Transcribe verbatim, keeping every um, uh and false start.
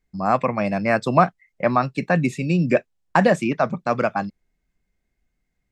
sama permainannya. Cuma emang kita di sini nggak ada sih tabrak-tabrakan.